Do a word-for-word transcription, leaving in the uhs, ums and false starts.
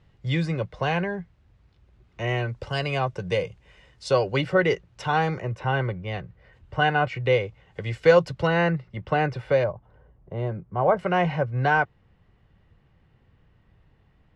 using a planner and planning out the day. So we've heard it time and time again. Plan out your day. If you fail to plan, you plan to fail. And my wife and I have not